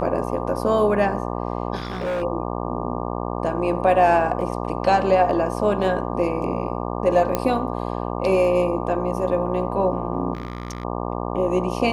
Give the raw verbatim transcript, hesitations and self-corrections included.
para ciertas obras, eh, también para explicarle a la zona de, de la región. Eh, también se reúnen con eh, dirigentes